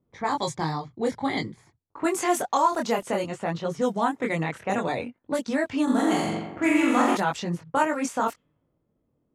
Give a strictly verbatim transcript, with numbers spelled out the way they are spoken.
Travel style with Quince. Quince has all the jet-setting essentials you'll want for your next getaway, like European linen, premium luggage options, buttery soft